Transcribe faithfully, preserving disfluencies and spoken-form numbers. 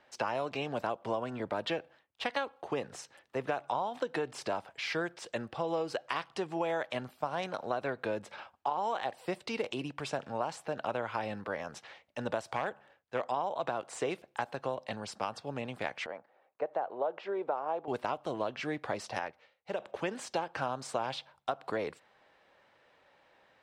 Style game without blowing your budget? Check out Quince. They've got all the good stuff, shirts and polos, activewear, and fine leather goods, all at fifty to eighty percent less than other high-end brands. And the best part? They're all about safe, ethical, and responsible manufacturing. Get that luxury vibe without the luxury price tag. Hit up quince.com slash upgrade.